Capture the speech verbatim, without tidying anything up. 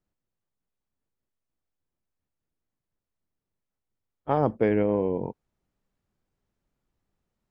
Ah, pero